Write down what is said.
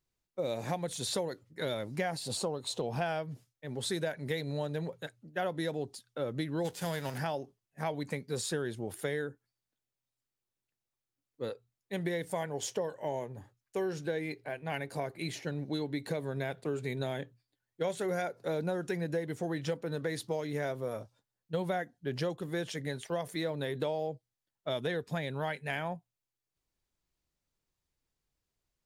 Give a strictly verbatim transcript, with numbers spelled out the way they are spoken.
uh, how much the Solix uh, gas the Solix still have, and we'll see that in game one. Then that'll be able to uh, be real telling on how how we think this series will fare. But N B A Finals start on Thursday at nine o'clock Eastern. We will be covering that Thursday night. You also have uh, another thing today before we jump into baseball. You have uh, Novak Djokovic against Rafael Nadal. Uh, they are playing right now.